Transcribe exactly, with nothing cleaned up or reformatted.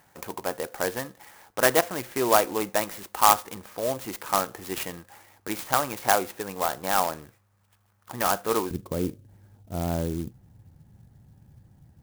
and talk about their present. But I definitely feel like Lloyd Banks' past informs his current position, but he's telling us how he's feeling right now, and you know, I thought it was great. Uh,